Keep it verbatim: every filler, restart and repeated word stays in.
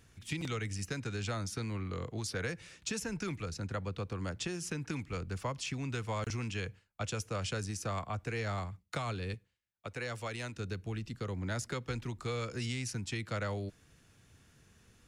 secțiunilor existente deja în sânul U S R. Ce se întâmplă, se întreabă toată lumea, ce se întâmplă de fapt și unde va ajunge această așa zisă a treia cale, a treia variantă de politică românească, pentru că ei sunt cei care au